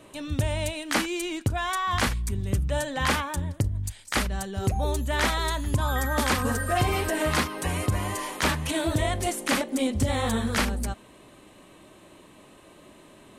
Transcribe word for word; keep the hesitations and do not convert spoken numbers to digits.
You made me cry. You lived a lie. Said our love won't die, no. But baby, baby, I can't let this get me down.